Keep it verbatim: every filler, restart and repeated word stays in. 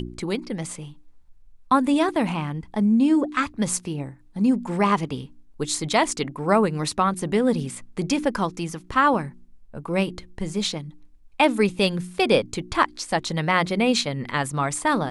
to intimacy. On the other hand, a new atmosphere, a new gravity, which suggested growing responsibilities, the difficulties of power, a great position. Everything fitted to touch such an imagination as Marcella